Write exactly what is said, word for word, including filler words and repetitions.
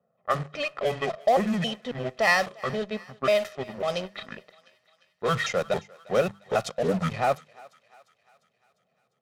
and click on the All Need to Know tab and you'll be prepared for the warning period. Well, Shraddha, well, that's all we have